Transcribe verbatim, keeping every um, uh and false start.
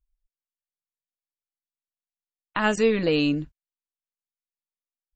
Azulene,